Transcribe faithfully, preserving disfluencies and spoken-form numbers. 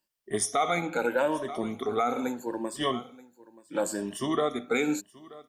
estaba encargado de controlar la información, la censura de prensa